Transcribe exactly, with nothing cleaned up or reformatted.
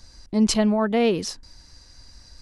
in ten more days.